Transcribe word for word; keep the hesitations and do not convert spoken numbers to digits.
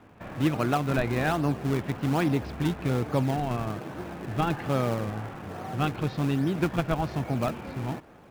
livre L'Art de la guerre, donc où effectivement il explique euh, comment euh, vaincre, euh, vaincre son ennemi, de préférence sans combattre souvent.